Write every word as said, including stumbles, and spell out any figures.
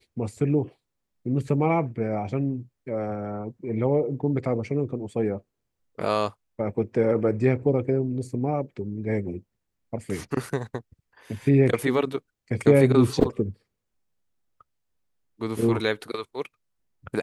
بص له من نص الملعب، آه، عشان آه اللي هو الجون بتاع برشلونه كان قصير. اه. فكنت بديها كرة كده من نص الملعب تقوم جايه جول حرفيا. كان فيها كان في برضو كان كان فيها في جود اوف جليتشات وور. كده. جود اوف وور، لعبت جود اوف وور.